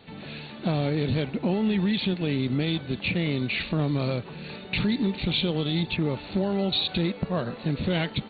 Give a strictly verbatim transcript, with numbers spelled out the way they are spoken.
Uh, it had only recently made the change from a treatment facility to a formal state park. In fact,